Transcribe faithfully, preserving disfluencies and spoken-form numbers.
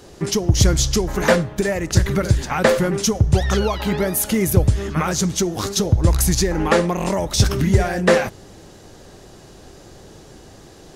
جو شمس جو في الحمد الدراري تكبر عاد فهمتو بوق الوا كيبان سكيزو مع جمتو وختو الاكسجين مع المروك شق بيا النعم